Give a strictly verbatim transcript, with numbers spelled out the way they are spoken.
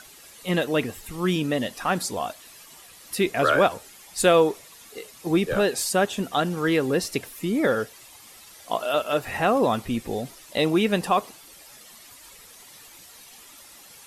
in a, like a three minute time slot too, as right. well. So we yeah. put such an unrealistic fear of hell on people. And we even talked